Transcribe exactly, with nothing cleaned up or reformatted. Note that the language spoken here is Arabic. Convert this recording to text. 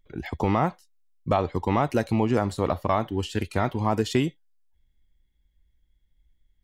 الحكومات، بعض الحكومات، لكن موجود على مستوى الأفراد والشركات، وهذا شيء